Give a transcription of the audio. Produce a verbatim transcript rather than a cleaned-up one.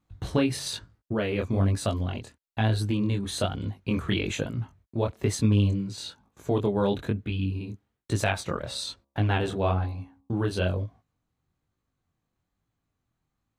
place ray of morning sunlight as the new sun in creation. What this means for the world could be disastrous, and that is why Rizzo